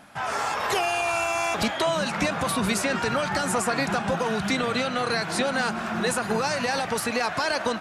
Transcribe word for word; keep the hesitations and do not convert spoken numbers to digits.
Y todo el tiempo suficiente, no alcanza a salir tampoco Agustín Orión, no reacciona en esa jugada y le da la posibilidad para